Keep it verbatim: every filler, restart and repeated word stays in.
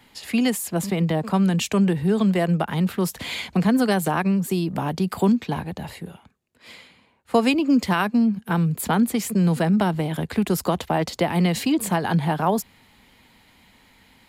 Vieles, was wir in der kommenden Stunde hören werden, beeinflusst. Man kann sogar sagen, sie war die Grundlage dafür. Vor wenigen Tagen, am zwanzigsten November, wäre Clytus Gottwald, der eine Vielzahl an Herausforderungen